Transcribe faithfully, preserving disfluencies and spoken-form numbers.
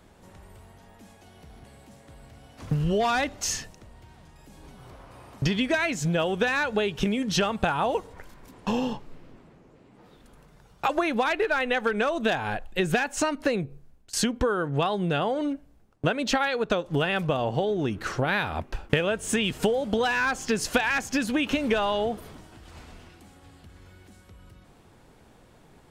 What? Did you guys know that? Wait, can you jump out? Oh, oh wait, why did I never know that? Is that something super well known? Let me try it with a Lambo. Holy crap. Okay, let's see. Full blast as fast as we can go.